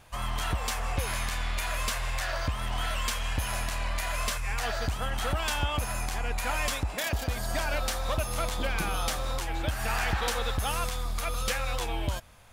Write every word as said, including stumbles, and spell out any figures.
Allison turns around, and a diving catch, and he's got it for the touchdown. Dives over the top, touchdown Illinois.